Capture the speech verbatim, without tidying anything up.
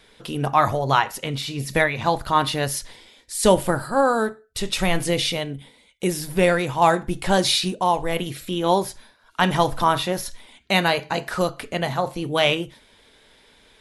our whole lives, and she's very health conscious. So for her to transition is very hard because she already feels I'm health conscious and I, I cook in a healthy way.